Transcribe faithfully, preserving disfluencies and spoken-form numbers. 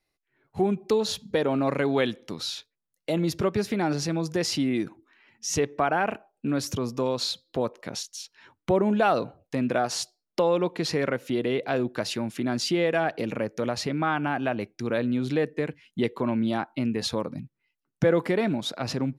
Juntos, pero no revueltos. En Mis Propias Finanzas hemos decidido separar nuestros dos podcasts. Por un lado, tendrás todo lo que se refiere a educación financiera, el reto de la semana, la lectura del newsletter y economía en desorden. Pero queremos hacer un